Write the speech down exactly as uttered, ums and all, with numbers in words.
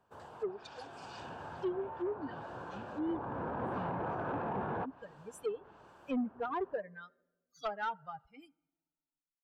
تو کرنے سے انکار کرنا خراب بات ہے۔